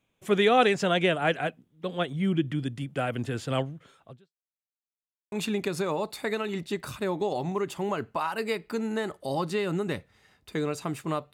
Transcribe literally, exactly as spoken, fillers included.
For the audience, and again, I, I don't want you to do the deep dive into this, and I'll, I'll just. 영실님께서요, 퇴근을 일찍 하려고 업무를 정말 빠르게 끝낸 어제였는데 퇴근을 삼십 분 앞